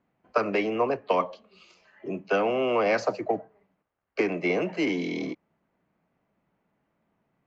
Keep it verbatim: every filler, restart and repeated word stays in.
também não me toque. Então, essa ficou pendente e